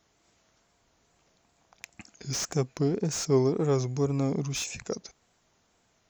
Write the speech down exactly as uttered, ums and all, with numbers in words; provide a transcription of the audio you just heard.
scp sl разбор на русификатор